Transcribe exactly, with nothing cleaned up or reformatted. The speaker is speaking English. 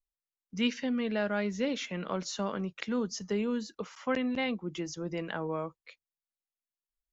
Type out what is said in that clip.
Defamiliarization also includes the use of foreign languages within a work.